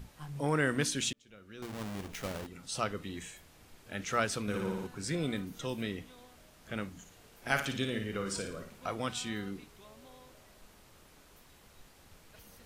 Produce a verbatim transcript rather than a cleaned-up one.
owner, Mister Shichida, really wanted me to try, you know, saga beef and try some of their local cuisine, and told me, kind of, after dinner, he'd always say, like, I want you